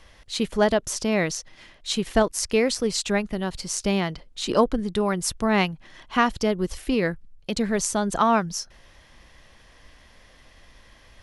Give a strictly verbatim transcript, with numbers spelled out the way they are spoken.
She fled upstairs. She felt scarcely strength enough to stand. She opened the door and sprang, half dead with fear, into her son's arms.